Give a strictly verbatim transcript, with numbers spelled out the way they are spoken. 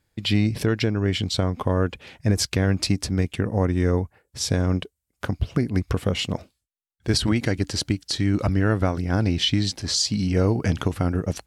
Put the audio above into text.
G third generation sound card, and it's guaranteed to make your audio sound completely professional. This week, I get to speak to Amira Valiani. She's the C E O and co-founder of